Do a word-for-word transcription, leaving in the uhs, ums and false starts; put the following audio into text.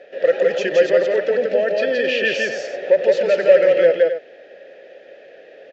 para Curitiba, mas pode ter um porte X, com a possibilidade de ampliar.